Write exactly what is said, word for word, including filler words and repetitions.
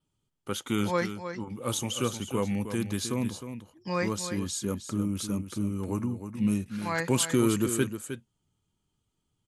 Parce que Oui, euh, oui, euh, ascenseur, c'est quoi? Monter, descendre. Tu oui, vois, c'est c'est un peu, c'est un peu relou. Mais je ouais, pense que le fait